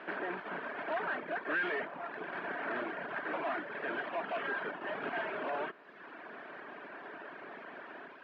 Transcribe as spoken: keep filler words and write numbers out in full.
Oh, my goodness. Really? Come on, lift off.